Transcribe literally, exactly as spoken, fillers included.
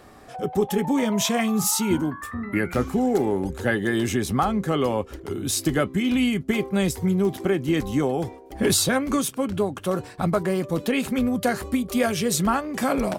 Potrebujem še en sirup. Ja, kako? Kaj ga je že zmanjkalo? Ste ga pili petnajst minut pred jedjo? Sem, gospod doktor, ampak ga je po treh minutah pitja že zmanjkalo.